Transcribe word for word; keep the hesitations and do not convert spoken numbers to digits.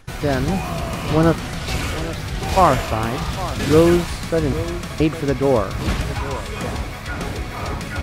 Then, one of the far side, Rose suddenly made for the door.